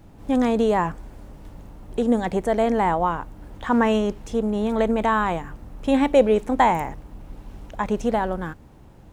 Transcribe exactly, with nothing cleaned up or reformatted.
ยังไงดีอ่ะอีกหนึ่งอาทิตย์จะเล่นแล้วอ่ะทำไมทีมนี้ยังเล่นไม่ได้อ่ะพี่ให้ไปบรีฟตั้งแต่อาทิตย์ที่แล้วแล้วนะ